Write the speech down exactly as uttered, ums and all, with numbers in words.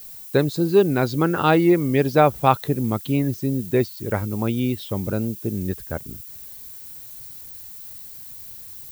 تٔمۍ سٕنٛزِ نظمن آیہِ مرزا فاخر مکین سٕنٛدِ دٔسۍ رہنُمٲیی سوٚمبرن تہٕ نِتھ کرنہٕ۔